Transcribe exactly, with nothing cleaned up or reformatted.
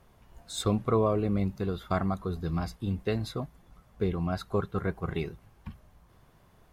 Son probablemente los fármacos de más intenso, pero más corto recorrido.